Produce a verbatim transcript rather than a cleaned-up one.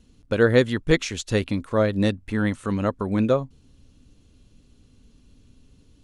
"Better have your pictures taken," cried Ned, peering from an upper window.